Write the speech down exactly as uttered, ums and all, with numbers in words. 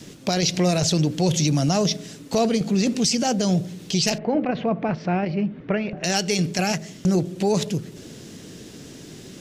para a exploração do Porto de Manaus, cobra inclusive para o cidadão, que já compra a sua passagem para adentrar no porto.